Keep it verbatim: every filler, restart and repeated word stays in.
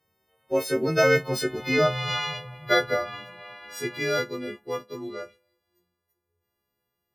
Por segunda vez consecutiva, Kaká se queda con el cuarto lugar.